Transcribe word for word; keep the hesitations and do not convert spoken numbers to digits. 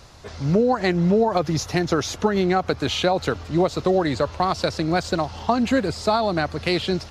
More and more of these tents are springing up at this shelter. U S authorities are processing less than one hundred asylum applications